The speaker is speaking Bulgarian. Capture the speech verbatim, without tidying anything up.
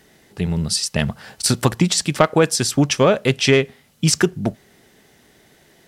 имунна система. Фактически това, което се случва, е, че искат